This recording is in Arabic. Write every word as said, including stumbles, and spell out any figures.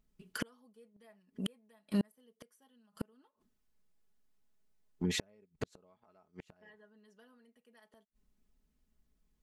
بيكرهوا جدا جدا الناس اللي بتكسر المكرونه. مش عارف بصراحة، لا مش عارف. ده ده بالنسبه لهم ان انت كده قتلت.